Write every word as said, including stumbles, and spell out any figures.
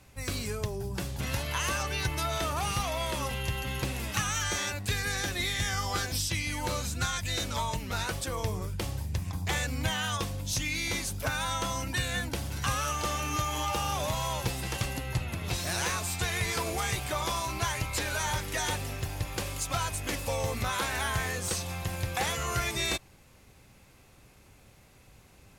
Out in the hall, I didn't hear when she was knocking on my door. And now she's pounding on the wall. And I'll stay awake all night till I've got spots before my eyes and ringing.